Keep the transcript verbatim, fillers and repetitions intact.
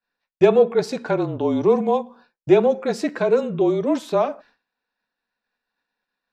Demokrasi karın doyurur mu? Demokrasi karın doyurursa